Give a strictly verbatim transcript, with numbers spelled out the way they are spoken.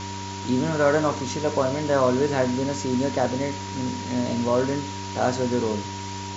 Even without an official appointment, there always had been a senior cabinet uh, involved in tasked with the role.